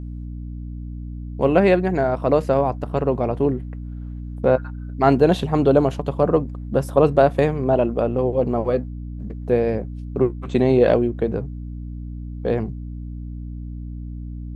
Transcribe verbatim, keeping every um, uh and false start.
والله يا ابني احنا خلاص اهو على التخرج على طول. فما عندناش الحمد لله مشروع تخرج، بس خلاص بقى فاهم ملل بقى اللي هو المواد بت- روتينية قوي وكده. فاهم.